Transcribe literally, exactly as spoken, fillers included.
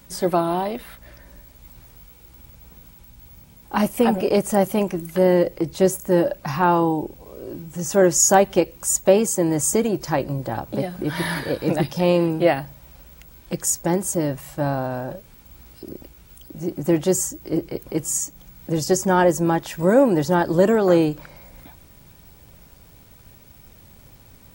survive? I think I mean, it's, I think the, just the, how the sort of psychic space in the city tightened up. Yeah. It, it, it, it became yeah. expensive. Uh, they're just, it, it's, there's just not as much room. There's not literally